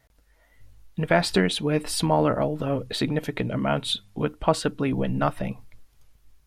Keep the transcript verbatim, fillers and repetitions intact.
Investors with smaller although significant amounts would possibly win nothing.